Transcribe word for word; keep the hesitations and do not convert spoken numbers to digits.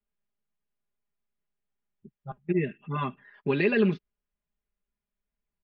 صحيح اه. والليله اللي